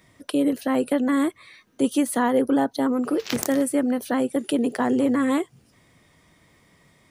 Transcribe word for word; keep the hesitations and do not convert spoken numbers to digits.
के फ्राई करना है। देखिए सारे गुलाब जामुन को इस तरह से हमने फ्राई करके निकाल लेना है।